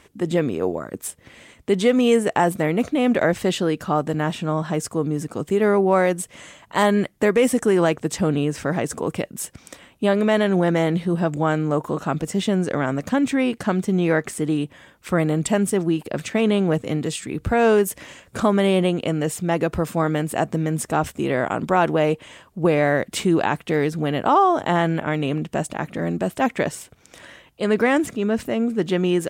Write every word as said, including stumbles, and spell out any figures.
the Jimmy Awards. The Jimmys, as they're nicknamed, are officially called the National High School Musical Theater Awards, and they're basically like the Tonys for high school kids. Young men and women who have won local competitions around the country come to New York City for an intensive week of training with industry pros, culminating in this mega performance at the Minskoff Theater on Broadway, where two actors win it all and are named Best Actor and Best Actress. In the grand scheme of things, the Jimmys